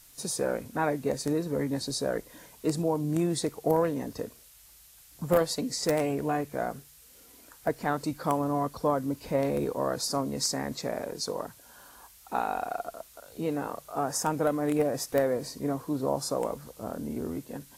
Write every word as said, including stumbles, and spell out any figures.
necessary. Not I guess, it is very necessary. Is more music oriented. Versing, say, like a, a County Cullen or a Claude McKay or a Sonia Sanchez or, uh, you know, uh, Sandra Maria Esteves, you know, who's also of uh, New Yorican.